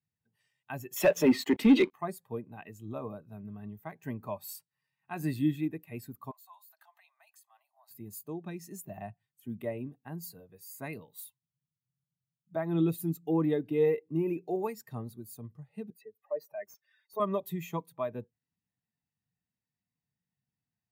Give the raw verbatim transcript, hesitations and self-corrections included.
as it sets a strategic price point that is lower than the manufacturing costs. As is usually the case with consoles, the company makes money once the install base is there through game and service sales. Bang and Olufsen's audio gear nearly always comes with some prohibitive price tags, so I'm not too shocked by the